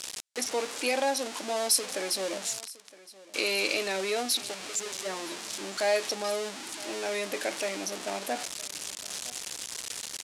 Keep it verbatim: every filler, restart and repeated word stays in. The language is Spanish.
Por tierra son como doce, tres horas. Eh, en avión supongo que se llama. Nunca he tomado un, un avión de Cartagena a Santa Marta.